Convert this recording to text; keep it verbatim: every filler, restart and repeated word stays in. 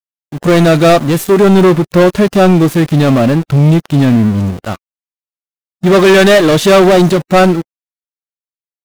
우크라이나가 옛 소련으로부터 탈퇴한 것을 기념하는 독립기념일입니다. 이와 관련해 러시아와 인접한